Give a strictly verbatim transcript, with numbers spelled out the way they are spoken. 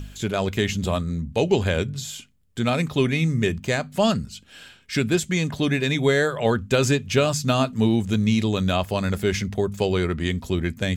Listed allocations on Bogleheads do not include any mid-cap funds. Should this be included anywhere, or does it just not move the needle enough on an efficient portfolio to be included? Thank you.